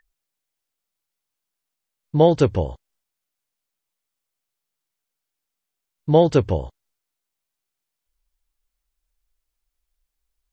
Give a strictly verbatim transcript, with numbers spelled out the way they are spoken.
Multiple. Multiple.